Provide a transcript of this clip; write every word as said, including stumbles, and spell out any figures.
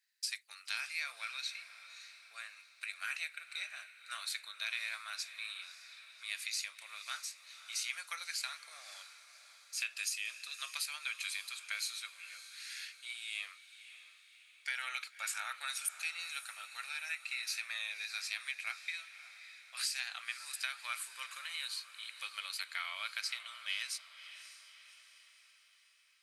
secundaria o algo así, o en primaria creo que era. No, secundaria era más mi, mi afición por los Vans. Y sí, me acuerdo que estaban como setecientos, no pasaban de ochocientos pesos según yo. Y pero lo que pasaba con esos tenis, lo que me acuerdo era de que se me deshacían muy rápido. O sea, a mí me gustaba jugar fútbol con ellos y pues me los acababa casi en un mes.